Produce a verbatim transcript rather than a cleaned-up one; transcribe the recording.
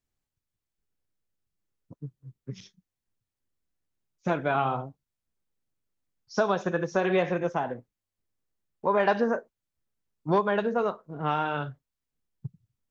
Sir पे हाँ। सब हंस रहे थे, सर भी हंस रहे थे सारे। वो मैडम से वो मैडम से सब हाँ।